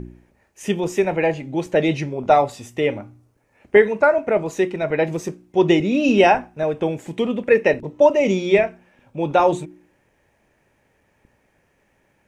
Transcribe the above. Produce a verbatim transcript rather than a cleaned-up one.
se você, na verdade, gostaria de mudar o sistema? Perguntaram para você que, na verdade, você poderia, né, então o futuro do pretérito, poderia mudar os...